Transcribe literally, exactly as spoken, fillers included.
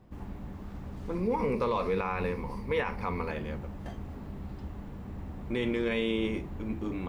มันง่วงตลอดเวลาเลยหมอไม่อยากทำอะไรเลยแบบเหนื่อยๆอึมๆ